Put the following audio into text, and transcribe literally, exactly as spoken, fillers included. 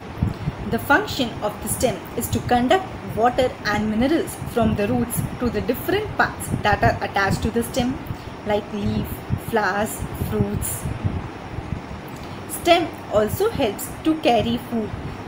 The function of the stem is to conduct water and minerals from the roots to the different parts that are attached to the stem, like leaf, flowers, fruits. Stem also helps to carry food